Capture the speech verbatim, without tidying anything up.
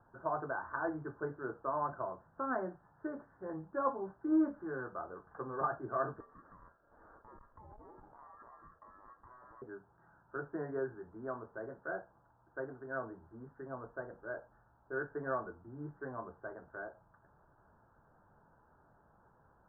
talk about how you could play through a song called Science Fiction Double Feature by the from the Rocky Horror Picture. First finger goes to the D on the second fret, second finger on the G string on the second fret, third finger on the B string on the second fret,